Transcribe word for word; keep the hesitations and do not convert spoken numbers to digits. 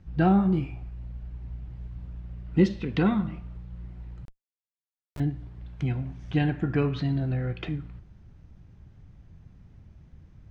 Donnie, Mister Donnie. And, you know, Jennifer goes in and there are two